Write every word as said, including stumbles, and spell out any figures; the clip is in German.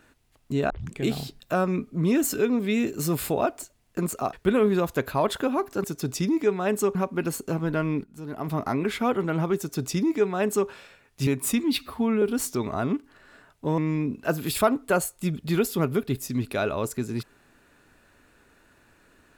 Ja, genau. ich, ähm, mir ist irgendwie sofort ins, bin irgendwie so auf der Couch gehockt und so zu Tini gemeint, so, hab mir das, hab mir dann so den Anfang angeschaut und dann habe ich so zu Tini gemeint, so, die hat eine ziemlich coole Rüstung an. Und, also ich fand, dass die, die Rüstung hat wirklich ziemlich geil ausgesehen. Ich